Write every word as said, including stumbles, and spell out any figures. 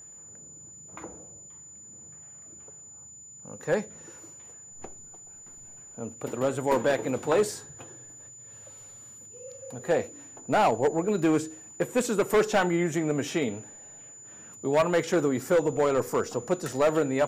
Okay. And put the reservoir back into place. Okay. Now, what we're going to do is, if this is the first time you're using the machine, we want to make sure that we fill the boiler first. So put this lever in the